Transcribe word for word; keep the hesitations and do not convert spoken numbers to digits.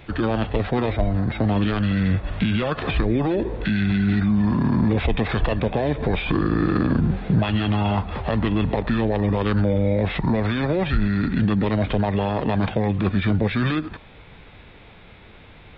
Que van a estar fuera son, son Adrián y, y Jack, seguro, y los otros que están tocados, pues eh, mañana antes del partido valoraremos los riesgos y intentaremos tomar la, la mejor decisión posible.